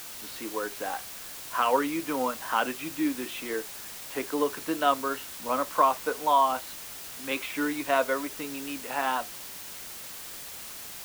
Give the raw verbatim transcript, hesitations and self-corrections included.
to see where it's at. How are you doing? How did you do this year? Take a look at the numbers, run a profit and loss, make sure you have everything you need to have.